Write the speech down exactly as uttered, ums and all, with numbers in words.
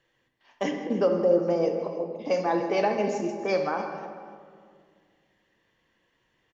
donde me, como que me alteran el sistema.